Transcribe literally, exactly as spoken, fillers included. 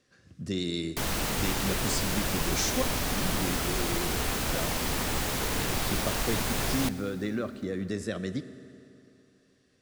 des, des, la possibilité de choix, qui est parfois effective dès lors qu'il y a eu des airs médicaux.